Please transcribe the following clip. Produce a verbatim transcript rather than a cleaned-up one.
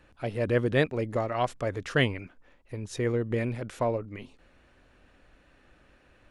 I had evidently got off by the train, and Sailor Ben had followed me.